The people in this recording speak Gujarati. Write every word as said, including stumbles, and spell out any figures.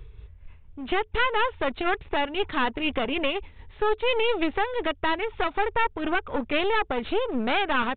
જથ્થાના સચોટ સ્તરની ખાતરી કરીને સૂચિની વિસંગતતાને સફળતાપૂર્વક ઉકેલ્યા પછી મેં રાહત